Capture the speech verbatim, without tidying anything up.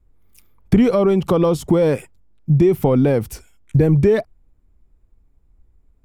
three orange colour square dey for left dem dey